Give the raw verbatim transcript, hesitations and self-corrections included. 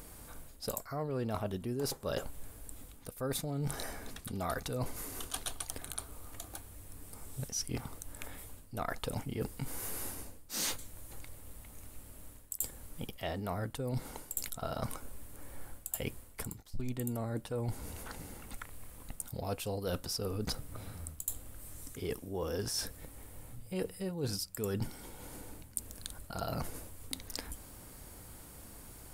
So I don't really know how to do this, but the first one, Naruto. Let's see. Naruto, yep. I add Naruto. Uh, I completed Naruto. Watched all the episodes. It was, it, it was good. Uh,